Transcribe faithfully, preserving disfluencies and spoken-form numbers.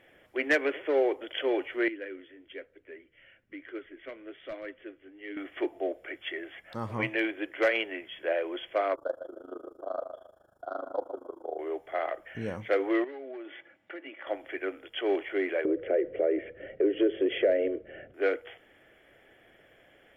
We never thought the torch relay was in jeopardy because it's on the site of the new football pitches. Uh-huh. We knew the drainage there was far better than the uh, Memorial Park. Yeah. So we were always pretty confident the torch relay would take place. It was just a shame that